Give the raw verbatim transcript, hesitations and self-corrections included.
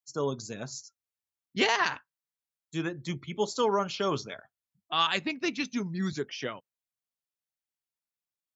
still exist? Yeah. Do that? Do people still run shows there? Uh, I think they just do music shows.